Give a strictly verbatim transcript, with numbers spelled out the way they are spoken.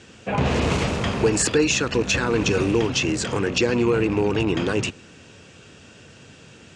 When Space Shuttle Challenger launches on a January morning in nineteen